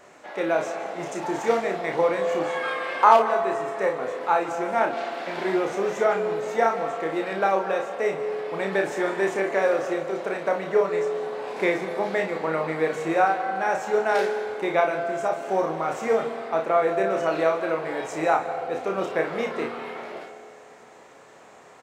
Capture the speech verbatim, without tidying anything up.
que las instituciones mejoren sus aulas de sistemas. Adicional, en Río Sucio anunciamos que viene el aula STEM, una inversión de cerca de doscientos treinta millones, que es un convenio con la Universidad Nacional que garantiza formación a través de los aliados de la universidad. Esto nos permite